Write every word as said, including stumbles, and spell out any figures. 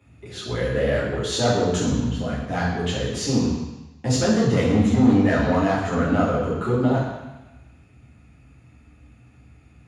place where there were several tombs like that which I had seen, and spent the day in viewing them one after another, but could not